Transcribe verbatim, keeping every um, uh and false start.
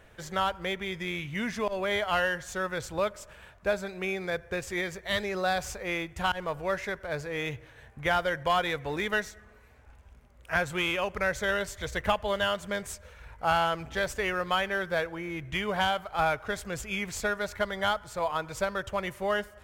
is not maybe the usual way our service looks, doesn't mean that this is any less a time of worship as a gathered body of believers. As we open our service, just a couple announcements. Um, just a reminder that we do have a Christmas Eve service coming up. So on December twenty-fourth,